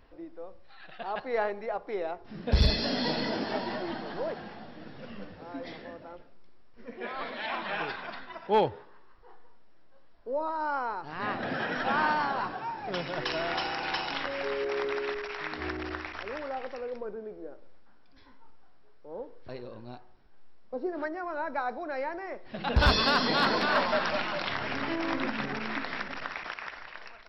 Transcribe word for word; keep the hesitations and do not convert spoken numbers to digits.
dito. Api ha, hindi api ha. Uy! Ay, nakotam. Oh! Wow! Ah! Ah! Ano, wala ka talagang marinig niya. Oh? Ay, oo nga. Kasi naman niya, mga gago na yan eh.